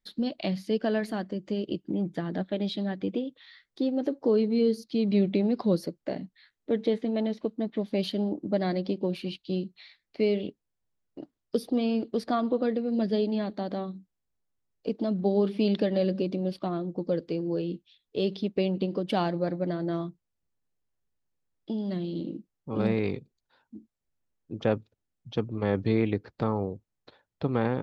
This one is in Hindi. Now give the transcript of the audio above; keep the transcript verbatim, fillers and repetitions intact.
उसमें ऐसे कलर्स आते थे, इतनी ज्यादा फिनिशिंग आती थी कि मतलब कोई भी उसकी ब्यूटी में खो सकता है। पर जैसे मैंने उसको अपना प्रोफेशन बनाने की कोशिश की, फिर उसमें उस काम को करने में मजा ही नहीं आता था। इतना बोर फील करने लग गई थी मैं उस काम को करते हुए ही, एक ही पेंटिंग को चार बार बनाना। नहीं। मुझे। वही, जब जब मैं भी लिखता हूँ तो मैं